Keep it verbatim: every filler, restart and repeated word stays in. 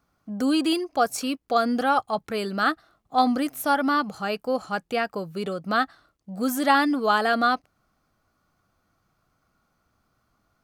दुई दिनपछि पन्ध्र अप्रेलमा अमृतसरमा भएको हत्याको विरोधमा गुजरानवालामा